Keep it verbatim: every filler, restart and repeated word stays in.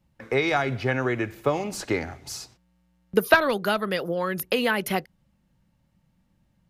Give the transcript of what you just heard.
A I-generated phone scams. The federal government warns A I tech